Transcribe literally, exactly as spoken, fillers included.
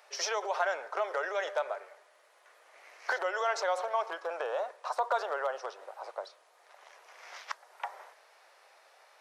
주시려고 하는 그런 면류관이 있단 말이에요. 그 면류관을 제가 설명드릴 텐데 다섯 가지 면류관이 주어집니다. 다섯 가지.